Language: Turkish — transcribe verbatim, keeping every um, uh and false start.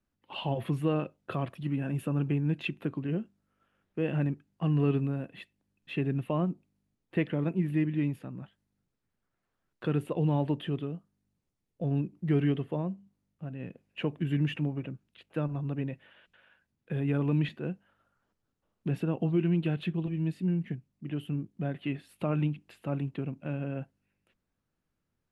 hafıza kartı gibi, yani insanların beynine çip takılıyor ve hani anılarını, işte şeylerini falan tekrardan izleyebiliyor insanlar. Karısı onu aldatıyordu. Onu görüyordu falan. Hani çok üzülmüştüm o bölüm. Ciddi anlamda beni e, yaralamıştı. Mesela o bölümün gerçek olabilmesi mümkün. Biliyorsun belki Starlink, Starlink diyorum. E,